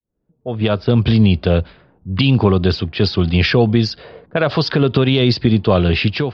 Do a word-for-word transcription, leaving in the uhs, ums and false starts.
O viață împlinită, dincolo de succesul din showbiz, care a fost călătoria ei spirituală și ce o